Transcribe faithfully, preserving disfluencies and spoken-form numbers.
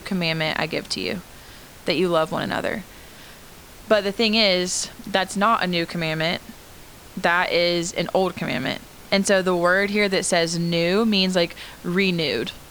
commandment I give to you, that you love one another. But the thing is, that's not a new commandment. That is an old commandment. And so the word here that says new means like renewed.